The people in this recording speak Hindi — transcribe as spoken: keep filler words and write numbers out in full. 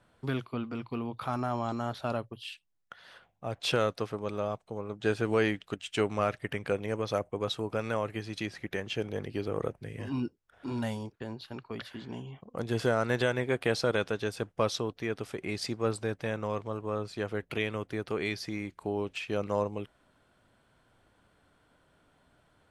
बिल्कुल बिल्कुल, वो खाना वाना सारा कुछ। अच्छा, तो फिर मतलब आपको मतलब जैसे वही कुछ जो मार्केटिंग करनी है, बस आपको बस वो करना है और किसी चीज़ की टेंशन लेने की ज़रूरत नहीं है। न- नहीं, टेंशन कोई चीज़ नहीं है। और जैसे आने जाने का कैसा रहता है? जैसे बस होती है तो फिर एसी बस देते हैं, नॉर्मल बस, या फिर ट्रेन होती है तो एसी कोच या नॉर्मल?